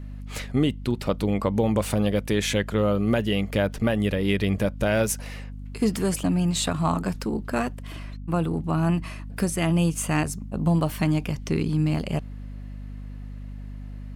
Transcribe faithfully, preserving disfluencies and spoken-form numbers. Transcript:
Mit tudhatunk a bombafenyegetésekről, megyénket mennyire érintette ez? Üdvözlöm én is a hallgatókat. Valóban közel négyszáz bombafenyegető e-mail ért